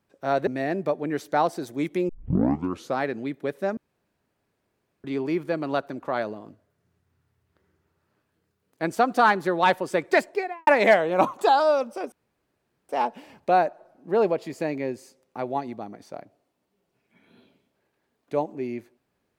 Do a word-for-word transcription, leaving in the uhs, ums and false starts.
uh, the men, but when your spouse is weeping, go to their side and weep with them? Or do you leave them and let them cry alone? And sometimes your wife will say, just get out of here, you know. It's so sad. But really what she's saying is, I want you by my side. Don't leave.